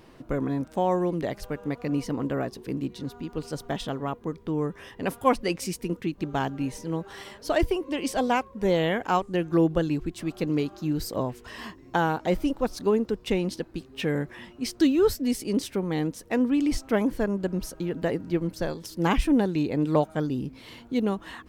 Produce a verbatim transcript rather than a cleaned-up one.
Permanent Forum, the Expert Mechanism on the Rights of Indigenous Peoples, the Special Rapporteur, and of course the existing treaty bodies. You know, so I think there is a lot there out there globally which we can make use of. Uh, I think what's going to change the picture is to use these instruments and really strengthen them, themselves nationally and locally. You know,